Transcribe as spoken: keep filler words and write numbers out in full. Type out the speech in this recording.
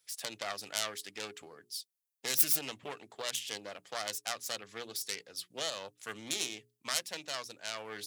is ten thousand hours to go towards? This is an important question that applies outside of real estate as well. For me, my ten thousand hours